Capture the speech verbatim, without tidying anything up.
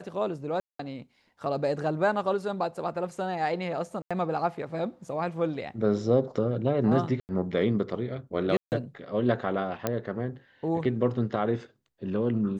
خالص دلوقتي يعني خلاص بقت غلبانه خالص بعد سبعة آلاف سنه يا عيني، هي اصلا قايمه بالعافيه فاهم، صباح الفل يعني. بالظبط. آه. لا الناس دي اه كانوا مبدعين بطريقة. ولا أقول جدا. لك أقول لك على حاجة كمان. قول. أكيد برضو أنت عارف اللي هو